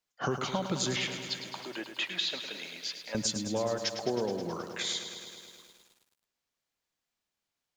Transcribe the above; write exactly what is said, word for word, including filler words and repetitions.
Her compositions included two symphonies and some large choral works.